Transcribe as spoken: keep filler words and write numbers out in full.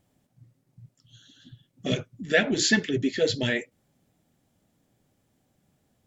But that was simply because my